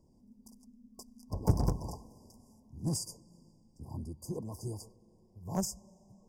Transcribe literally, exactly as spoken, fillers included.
Mist, die haben die Tür blockiert. Was?